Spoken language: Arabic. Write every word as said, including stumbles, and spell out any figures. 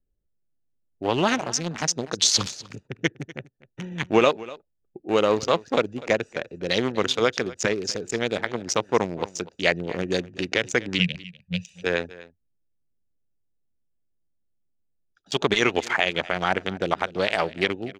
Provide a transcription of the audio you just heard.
والله العظيم حاسس إن هو ما كانش صفّر ولو ولو صفّر دي كارثة، ده لعيبة برشلونة كانت سي س سمعت الحكم بيصفّر وما بصّت يعني دي كارثة كبيرة، بس بيحسّوكوا بيرغوا في حاجة فاهم، عارف أنت لو حد واقع وبيرغوا؟